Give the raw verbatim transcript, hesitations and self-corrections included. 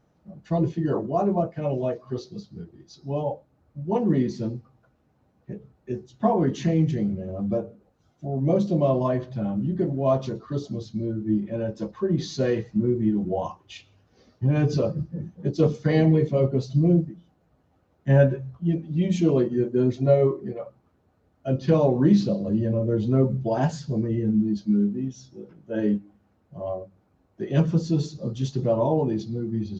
I'm trying to figure out, why do I kind of like Christmas movies? Well, one reason, it, it's probably changing now, but for most of my lifetime, you could watch a Christmas movie and it's a pretty safe movie to watch. And it's a it's a family-focused movie. And you, usually you, there's no, you know, until recently, you know, there's no blasphemy in these movies. They, uh, the emphasis of just about all of these movies is